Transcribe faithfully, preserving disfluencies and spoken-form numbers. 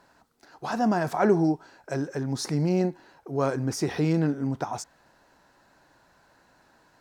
وهذا ما يفعله المسلمين والمسيحيين المتعصبين.